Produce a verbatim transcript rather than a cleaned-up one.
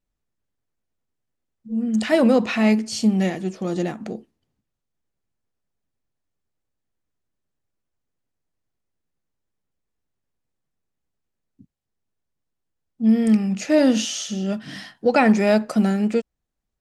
嗯，他有没有拍新的呀？就除了这两部。嗯，确实，我感觉可能就。